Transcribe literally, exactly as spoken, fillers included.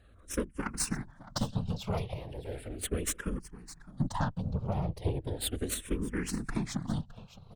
said Baxter, taking his right hand away from his waistcoat and tapping the round tables with his fingers impatiently.